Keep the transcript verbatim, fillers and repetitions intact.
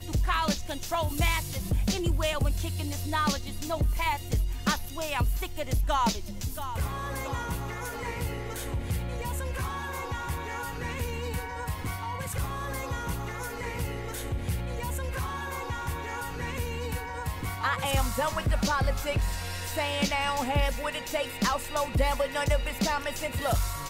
through college, control masses. Anywhere when kicking this knowledge is no passes. I swear I'm sick of this garbage. Garbage. I am done with the politics, saying I don't have what it takes. I'll slow down, but none of it's common sense. Look,